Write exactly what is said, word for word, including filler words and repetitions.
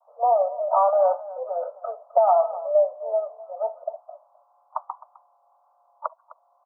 named in honor of Peter Gustav Lejeune Dirichlet.